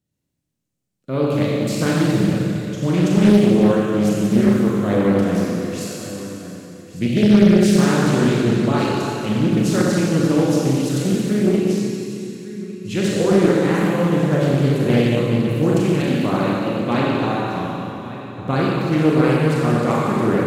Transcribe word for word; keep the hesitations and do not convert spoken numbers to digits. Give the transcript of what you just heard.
Okay, it's time to do it. twenty twenty-four is the year for prioritizing yourself. Begin your new smile journey with Byte, and you can start seeing results in just two to three weeks. Just order your at-home impression kit today for only fourteen ninety-five at Byte dot com. Byte clear aligners are Doctor Dre